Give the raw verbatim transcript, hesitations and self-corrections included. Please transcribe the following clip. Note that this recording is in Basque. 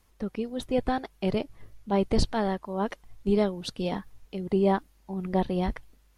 Toki guztietan ere baitezpadakoak dira eguzkia, euria, ongarriak.